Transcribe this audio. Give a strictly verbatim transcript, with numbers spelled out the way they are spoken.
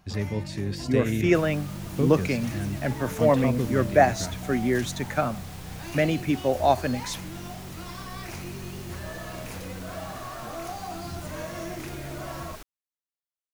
is able to stay You're feeling, looking, and, and performing your best for years to come. Many people often experience